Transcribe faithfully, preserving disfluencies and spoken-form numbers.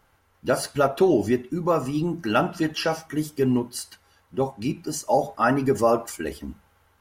Das Plateau wird überwiegend landwirtschaftlich genutzt, doch gibt es auch einige Waldflächen.